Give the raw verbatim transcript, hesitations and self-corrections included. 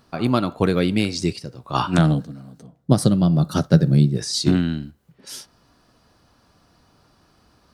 今のこれがイメージできたとか、なるほどなるほど、まあそのまんま買ったでもいいですし、うん